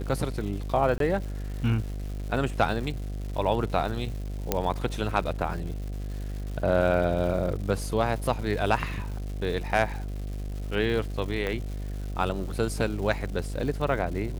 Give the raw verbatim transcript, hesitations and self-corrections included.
كسرت القاعده دي. امم انا مش بتاع انمي ولا عمري بتاع انمي وما اعتقدش ان انا هبقى بتاع انمي. آه بس واحد صاحبي الح بالحاح غير طبيعي على مسلسل واحد بس، قال لي اتفرج عليه